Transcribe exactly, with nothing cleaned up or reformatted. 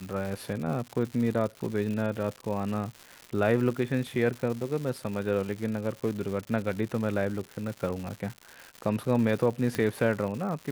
रहा है ऐसे ना, आपको इतनी रात को भेजना है, रात को आना। लाइव लोकेशन शेयर कर दोगे मैं समझ रहा हूँ, लेकिन अगर कोई दुर्घटना घटी तो मैं लाइव लोकेशन करूँगा क्या? कम से कम मैं तो अपनी सेफ साइड रहूँ ना आपकी